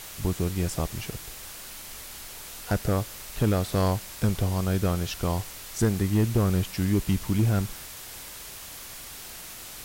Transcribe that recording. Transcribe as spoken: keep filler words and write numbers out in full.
بزرگی حساب می شد. حتی کلاس‌ها، امتحانات دانشگاه، زندگی دانشجویی و بیپولی هم